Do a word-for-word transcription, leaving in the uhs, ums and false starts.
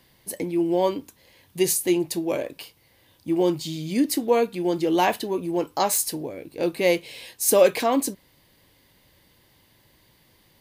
and you want this thing to work. You want you to work, you want your life to work, you want us to work, okay? So accountability